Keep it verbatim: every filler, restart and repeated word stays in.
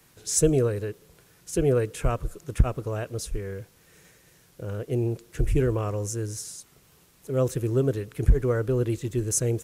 simulate it, simulate tropic, the tropical atmosphere uh, in computer models is relatively limited compared to our ability to do the same